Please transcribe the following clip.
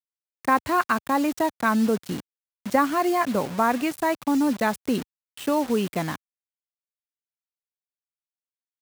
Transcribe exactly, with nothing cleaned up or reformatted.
ᱠᱟᱛᱷᱟ ᱟᱠᱟᱞᱮᱪᱟ ᱠᱟᱱᱫᱚ ᱪᱤ, ᱡᱟᱦᱟᱸ ᱨᱮᱭᱟᱜ ᱫᱚ ᱵᱟᱨᱜᱮᱥᱟᱭ ᱠᱷᱚᱱ ᱦᱚᱸ ᱡᱟᱹᱥᱛᱤ ᱥᱳ ᱦᱩᱭ ᱠᱟᱱᱟ ᱾